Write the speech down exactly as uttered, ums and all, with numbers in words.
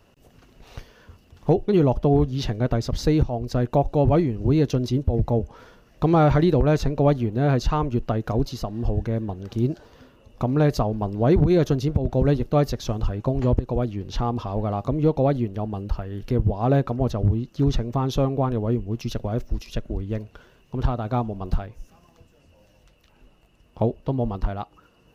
好，跟住落到議程嘅第十四項就係各個委員會嘅進展報告。咁啊喺呢度呢，請各位議員呢係參閱第九至十五號嘅文件。咁呢就文委會嘅進展報告呢，亦都喺席上提供咗俾各位議員參考㗎啦。咁如果各位議員有問題嘅話呢，咁我就會邀請翻相關嘅委員會主席或者副主席回應。咁睇下大家有冇問題。好，都冇問題啦。